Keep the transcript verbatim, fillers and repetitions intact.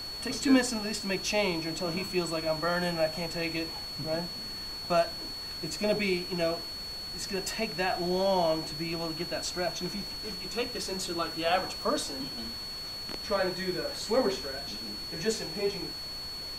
It takes two minutes at least to make change until he feels like I'm burning and I can't take it, right? But it's going to be, you know, it's going to take that long to be able to get that stretch. And if you, if you take this into like the average person trying to do the swimmer stretch, they're just impinging